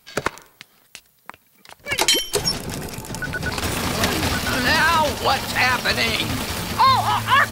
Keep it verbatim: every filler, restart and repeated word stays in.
Now what's happening? Oh, uh, uh.